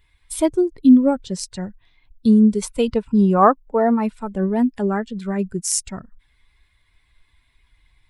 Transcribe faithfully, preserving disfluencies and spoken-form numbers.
Settled in Rochester, in the state of New York, where my father ran a large dry goods store.